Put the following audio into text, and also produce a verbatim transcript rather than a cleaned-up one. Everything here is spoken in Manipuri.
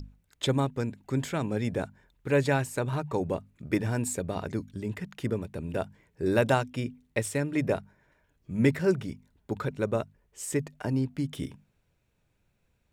ꯆꯃꯥꯄꯟ ꯀꯨꯟꯊ꯭ꯔꯥ ꯃꯔꯤꯗ ꯄ꯭ꯔꯖꯥ ꯁꯚꯥ ꯀꯧꯕ ꯕꯤꯙꯥꯟ ꯁꯚꯥ ꯑꯗꯨ ꯂꯤꯡꯈꯠꯈꯤꯕ ꯃꯇꯝꯗ ꯂꯗꯥꯈꯀꯤ ꯑꯦꯁꯦꯝꯕ꯭ꯂꯤꯗ ꯃꯤꯈꯜꯒꯤ ꯄꯨꯈꯠꯂꯕ ꯁꯤꯠ ꯑꯅꯤ ꯄꯤꯈꯤ꯫